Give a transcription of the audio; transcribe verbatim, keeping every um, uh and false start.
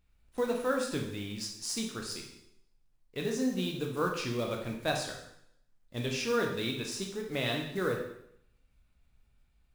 For the first of these, secrecy. It is indeed the virtue of a confessor, and assuredly the secret man heareth